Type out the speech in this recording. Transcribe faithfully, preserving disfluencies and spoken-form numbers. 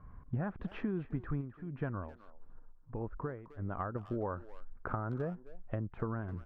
You have to choose between two generals, both great in the art of war, Kanze and Turenne.